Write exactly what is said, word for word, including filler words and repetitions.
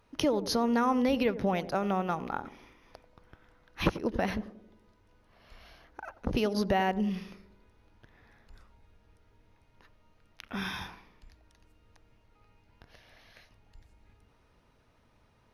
Killed, so now I'm negative points. Oh no, no, I'm not. I feel bad. Feels bad.